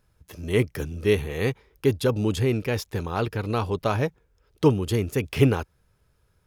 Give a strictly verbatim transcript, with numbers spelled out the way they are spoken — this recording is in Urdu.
اتنے گندے ہیں کہ جب مجھے ان کا استعمال کرنا ہوتا ہے تو مجھے ان سے گھن آتی ہے۔